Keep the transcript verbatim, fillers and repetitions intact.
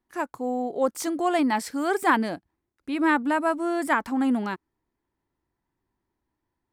साहाखौ अ'ट्सजों गलायना सोर जानो? बे माब्लाबाबो जाथावनाय नङा!